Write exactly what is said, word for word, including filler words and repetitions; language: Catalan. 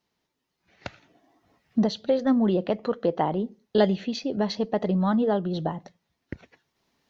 Després de morir aquest propietari, l'edifici va ser patrimoni del bisbat.